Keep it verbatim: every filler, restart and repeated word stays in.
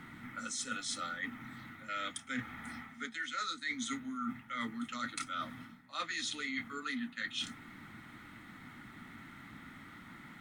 uh, set aside. Uh, but but there's other things that we're uh, we're talking about. Obviously, early detection.